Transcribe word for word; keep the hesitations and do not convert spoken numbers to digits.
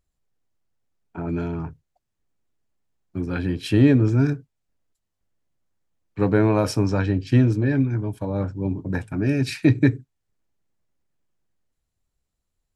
Ah, não. Os argentinos, né? O problema lá são os argentinos mesmo, né? Vamos falar, vamos abertamente.